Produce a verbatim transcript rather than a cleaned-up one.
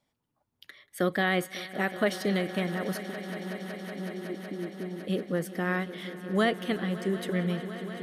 So, guys, that question again, that was it was God, "What can I do to remain"